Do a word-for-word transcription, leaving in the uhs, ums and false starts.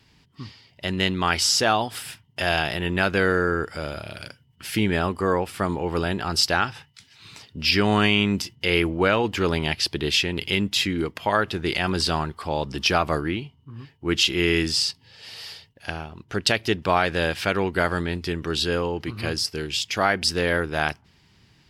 Hmm. And then myself uh, and another uh, female girl from Overland on staff joined a well drilling expedition into a part of the Amazon called the Javari, mm-hmm. which is um, protected by the federal government in Brazil because mm-hmm. there's tribes there that